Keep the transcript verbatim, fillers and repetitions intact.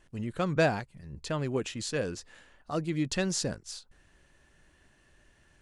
When you come back and tell me what she says, I'll give you ten cents.